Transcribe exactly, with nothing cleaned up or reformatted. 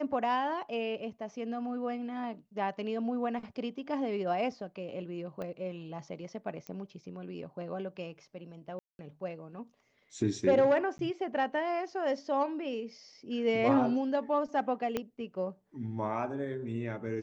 temporada eh, está siendo muy buena, ya ha tenido muy buenas críticas debido a eso, a que el videojuego, la serie se parece muchísimo al videojuego, a lo que experimenta uno en el juego, ¿no? Sí, Pero sí. bueno, sí, se trata de eso, de zombies y de un Ma- mundo post-apocalíptico. Madre mía, pero